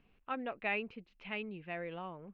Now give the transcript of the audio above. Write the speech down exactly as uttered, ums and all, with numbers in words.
I'm not going to detain you very long.